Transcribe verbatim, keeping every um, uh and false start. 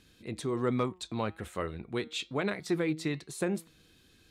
into a remote microphone, which, when activated, sends